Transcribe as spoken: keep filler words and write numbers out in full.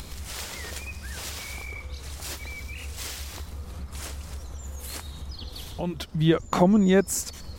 Und wir kommen jetzt